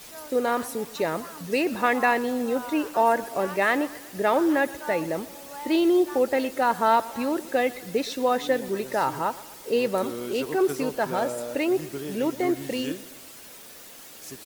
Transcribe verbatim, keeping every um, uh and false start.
सुनां सूच्यां द्वे भाण्डानि nutri org organic groundnut तैलम्, त्रीणि पोटलिकाः प्यूर्कल्ट् डिश्वाशर् गुलिकाः एवं एकं स्यूतः स्प्रिङ्ग् ग्लूटेन् फ्री